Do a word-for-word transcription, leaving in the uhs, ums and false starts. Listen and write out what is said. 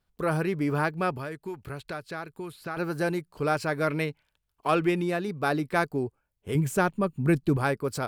प्रहरी विभागमा भएको भ्रष्टाचारको सार्वजनिक खुलासा गर्ने अल्बेनियाली बालिकाको हिंसात्मक मृत्यु भएको छ।